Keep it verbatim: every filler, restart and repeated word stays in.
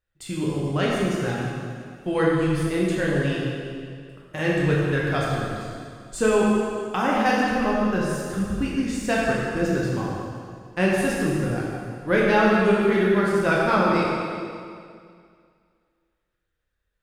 to license them for use internally and with their customers. So I had to come up with a completely separate business model and system for that. Right now, you go to creative courses dot com.